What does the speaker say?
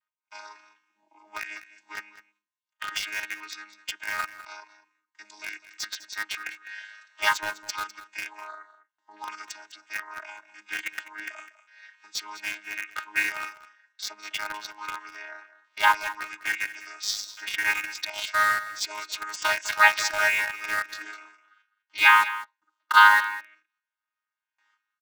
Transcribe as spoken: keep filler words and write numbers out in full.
Um, when, when Christianity was in Japan, um, in the late sixteenth century, that's around the time that they were, or one of the times that they were um, invading Korea. And so when they invaded Korea, some of the generals that went over there, they were like really big into this Christianity stuff. And so it sort of like spread its way over there too. Yeah. Um,